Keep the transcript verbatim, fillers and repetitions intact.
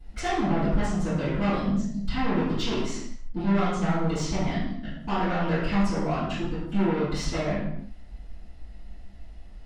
Excited by the presence of their dwellings, and tired of the chase, the Hurons now made a stand, and fought around their council lodge with the fury of despair.